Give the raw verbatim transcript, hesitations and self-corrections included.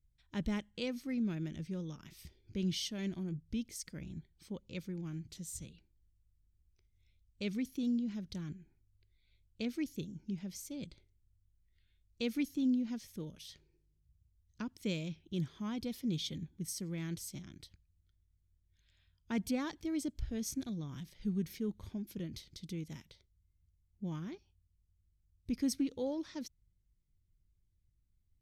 about every moment of your life being shown on a big screen for everyone to see. Everything you have done, everything you have said, everything you have thought, up there in high definition with surround sound. I doubt there is a person alive who would feel confident to do that. Why? Because we all have